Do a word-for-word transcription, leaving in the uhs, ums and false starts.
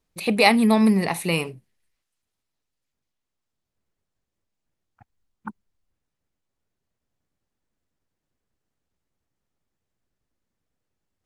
بتحبي انهي نوع من الافلام؟